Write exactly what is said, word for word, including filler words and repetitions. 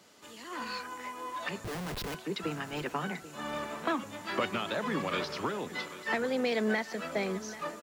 Yuck. I'd very much like you to be my maid of honor. Oh. But not everyone is thrilled. I really made a mess of things.